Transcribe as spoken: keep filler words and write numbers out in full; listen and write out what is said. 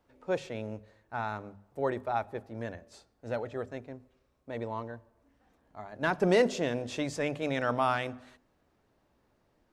pushing um, forty-five, fifty minutes. Is that what you were thinking? Maybe longer? All right. Not to mention, she's thinking in her mind,